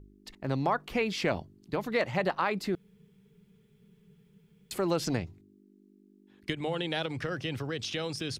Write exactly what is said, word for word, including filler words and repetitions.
and The Mark Kaye Show. Don't forget, head to iTunes for listening. Good morning, Adam Kirk in for Rich Jones this